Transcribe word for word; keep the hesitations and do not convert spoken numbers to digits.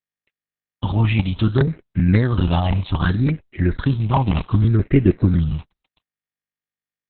Roger Littodon, maire de Varennes-sur-Allier, est le président de la communauté de communes.